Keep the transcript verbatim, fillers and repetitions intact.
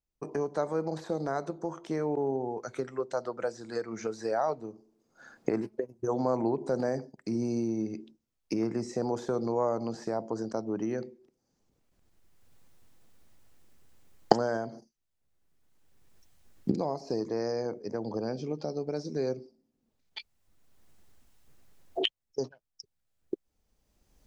Eu tava emocionado porque o, aquele lutador brasileiro, o José Aldo, ele perdeu uma luta, né? E, e ele se emocionou a anunciar a aposentadoria. É, nossa, ele é, ele é um grande lutador brasileiro.